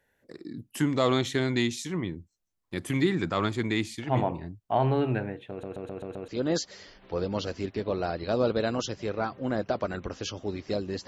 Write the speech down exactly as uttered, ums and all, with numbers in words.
Tüm davranışlarını değiştirir miydin? Ya tüm değil de davranışlarını değiştirir miydin Tamam. yani? Anladım demeye çalışıyorum. Podemos decir que con la llegada al verano se cierra una etapa en el proceso judicial de esta